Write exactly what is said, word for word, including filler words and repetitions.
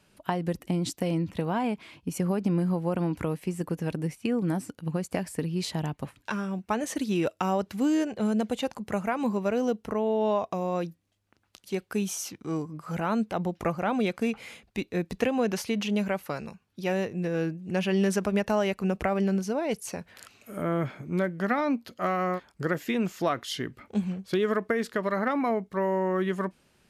Альберт Ейнштейн триває, і сьогодні ми говоримо про фізику твердих тіл. У нас в гостях Сергій Шарапов. А, пане Сергію, а от ви на початку програми говорили про о, якийсь грант або програму, який підтримує дослідження графену. Я, на жаль, не запам'ятала, як воно правильно називається. Не грант, а графін флагшип. Угу. Це європейська програма про європейську